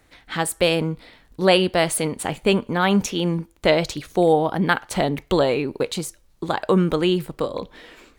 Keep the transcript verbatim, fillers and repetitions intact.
has been Labour since, I think, nineteen thirty-four, and that turned blue, which is like unbelievable.